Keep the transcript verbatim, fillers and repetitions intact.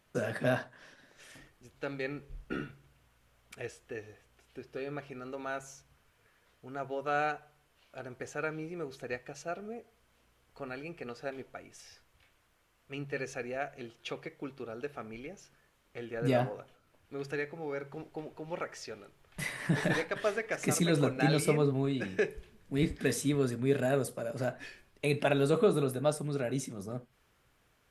Ajá. Yo también, este, te estoy imaginando más una boda. Para empezar, a mí sí me gustaría casarme con alguien que no sea de mi país. Me interesaría el choque cultural de familias el día de la Ya. boda. Me gustaría como ver cómo, cómo, cómo reaccionan. Sería capaz de Es que sí, casarme los con latinos somos alguien. muy, muy expresivos y muy raros para, o sea, eh, para los ojos de los demás somos rarísimos, ¿no?